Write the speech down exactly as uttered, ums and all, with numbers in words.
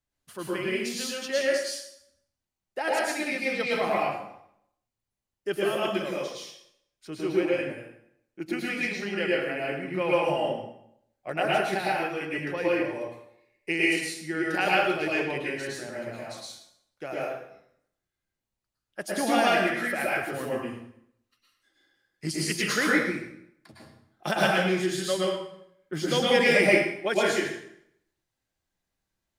for bathing suit chicks, that's, that's going to give me a problem if, if I'm the coach. So, so wait a minute. The two things you read every night, you go home, are not your tablet and your playbook. It's your tablet, playbook, and your Instagram accounts. Got it. That's, That's too high on your creep factor for me. It's, it's, it's creepy. creepy. I, I mean, there's just no, there's, there's no, no getting, hey, what's, what's your...